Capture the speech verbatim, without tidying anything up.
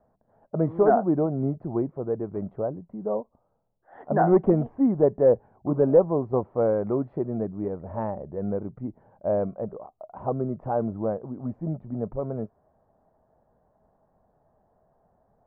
I mean, surely no. we don't need to wait for that eventuality, though. I no. mean, we can see that uh, with the levels of uh, load shedding that we have had, and the repeat, um, and how many times we're, we we seem to be in a permanent.